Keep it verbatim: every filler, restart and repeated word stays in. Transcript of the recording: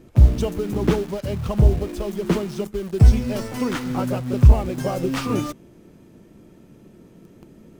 Jump in the Rover and come over, tell your friends, jump in the G S three. I got the chronic by the tree.